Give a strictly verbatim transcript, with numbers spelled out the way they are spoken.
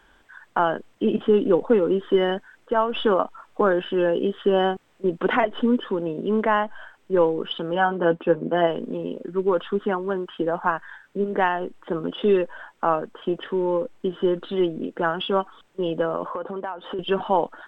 呃一些有会有一些交涉，或者是一些你不太清楚你应该有什么样的准备，你如果出现问题的话应该怎么去呃提出一些质疑。比方说你的合同到期之后，